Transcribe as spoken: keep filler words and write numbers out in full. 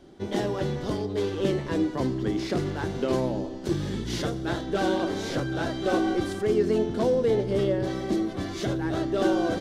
No one pulled me in and promptly shut that door. Shut that door, shut that door, it's freezing cold in here. Shut that door.